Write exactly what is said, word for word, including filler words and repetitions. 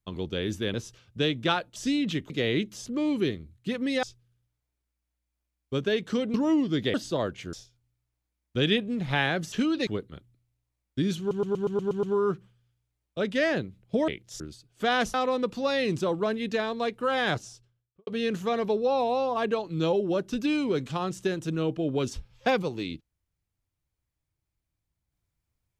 Uncle Days, Dennis. They got siege gates moving. Get me out. But they couldn't through the gates, archers. They didn't have to the equipment. These were, again, horses. Fast out on the plains. I'll run you down like grass. Put me in front of a wall. I don't know what to do. And Constantinople was heavily